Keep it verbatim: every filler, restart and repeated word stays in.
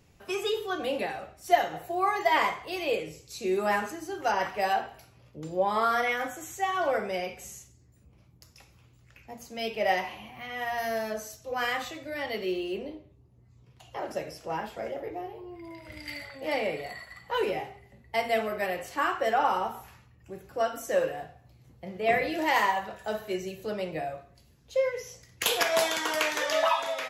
Fizzy Flamingo. So for that, it is two ounces of vodka, one ounce of sour mix. Let's make it a, a splash of grenadine. That looks like a splash, right, everybody? Yeah, yeah, yeah. Oh, yeah. And then we're going to top it off with club soda. And there you have a Fizzy Flamingo. Cheers. Yay!